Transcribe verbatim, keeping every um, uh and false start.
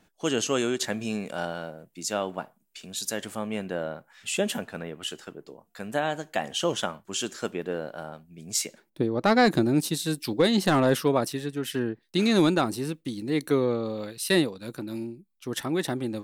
或者说由于产品呃比较晚，平时在这方面的宣传可能也不是特别多，可能大家的感受上不是特别的呃明显。对，我大概可能其实主观印象来说吧，其实就是钉钉的文档其实比那个现有的可能就常规产品的